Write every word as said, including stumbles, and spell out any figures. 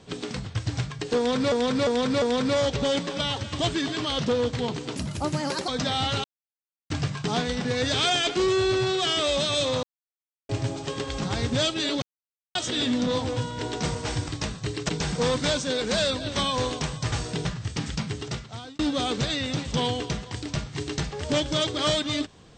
olóko ńlá tó fi ní máa tó pọ̀ ọmọ ìwà kọjá ara Àyìndé yá ẹbú Àyìndé mi wá sí ìwò òbẹ́sẹ̀rẹ̀ ń kọ́ Àyùbá mi ń kọ́ gbogbo ẹgbẹ́ ó ní.